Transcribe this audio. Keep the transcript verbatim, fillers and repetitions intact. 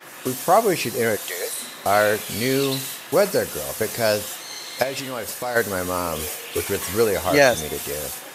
we probably should introduce our new weather girl because, as you know, I fired my mom, which was really hard yes. for me to do.